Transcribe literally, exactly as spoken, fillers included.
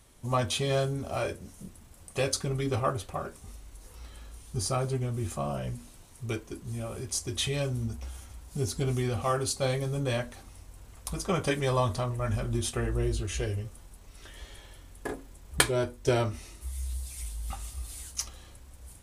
My chin, uh, that's going to be the hardest part. The sides are going to be fine, but the, you know, it's the chin that's going to be the hardest thing, and the neck. It's going to take me a long time to learn how to do straight razor shaving. But um,